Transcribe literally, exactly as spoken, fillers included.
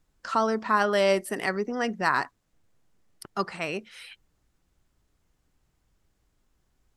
color palettes and everything like that. Okay.